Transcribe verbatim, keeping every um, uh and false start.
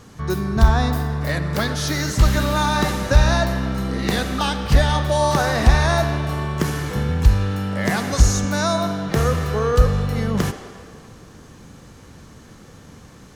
The night, and when she's looking like that in my cowboy hat, and the smell of her perfume